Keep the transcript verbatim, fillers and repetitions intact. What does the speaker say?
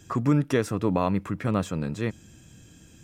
그분께서도 마음이 불편하셨는지